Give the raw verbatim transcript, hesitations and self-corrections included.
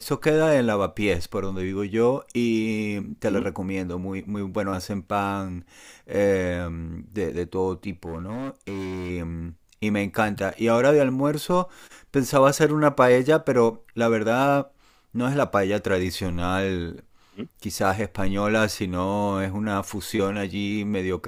Eso queda en Lavapiés, por donde vivo yo, y te lo ¿Mm? recomiendo. Muy, muy bueno, hacen pan eh, de, de todo tipo, ¿no? Y, y me encanta. Y ahora de almuerzo pensaba hacer una paella, pero la verdad no es la paella tradicional, ¿Mm? quizás española, sino es una fusión allí medio